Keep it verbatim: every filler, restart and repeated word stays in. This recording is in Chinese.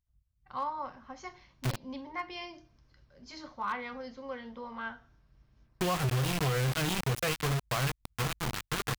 哦，好像你你们那边就是华人或者中国人多吗？多很多英国人，但英国在英国的华人